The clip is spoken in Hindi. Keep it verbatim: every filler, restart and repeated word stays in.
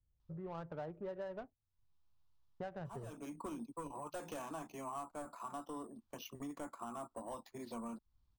अभी वहाँ ट्राई किया जाएगा, क्या हाँ कहते हो? यार बिल्कुल, देखो होता क्या है ना कि वहाँ का खाना तो कश्मीर का खाना बहुत ही जबरदस्त